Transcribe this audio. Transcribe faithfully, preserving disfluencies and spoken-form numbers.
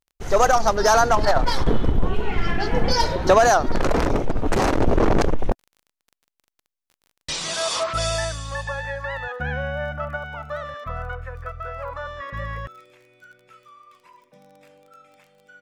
Coba dong sambil jalan dong, Del. Coba, Del.